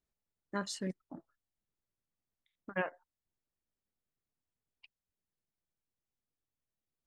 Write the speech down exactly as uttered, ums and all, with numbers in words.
Absolument. Voilà.